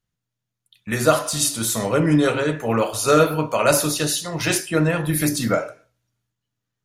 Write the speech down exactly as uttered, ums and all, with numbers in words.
Les artistes sont rémunérés pour leurs œuvres par l'association gestionnaire du festival.